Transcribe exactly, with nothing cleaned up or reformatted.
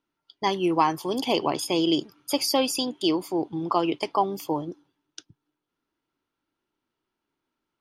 例如還款期為四年，即須先繳付五個月的供款